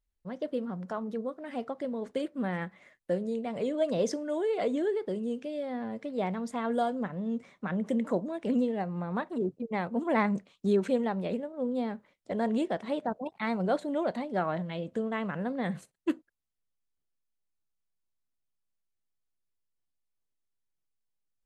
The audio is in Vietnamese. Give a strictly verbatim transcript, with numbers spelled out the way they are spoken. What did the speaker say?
Mấy cái phim Hồng Kông, Trung Quốc nó hay có cái mô típ mà tự nhiên đang yếu cái nhảy xuống núi ở dưới cái tự nhiên cái ờ, cái già năm sao lên mạnh mạnh kinh khủng á, kiểu như là mà mắc gì phim nào cũng làm, nhiều phim làm vậy lắm luôn nha. Cho nên biết là thấy tao thấy ai mà rớt xuống núi là thấy rồi thằng này tương lai mạnh lắm nè.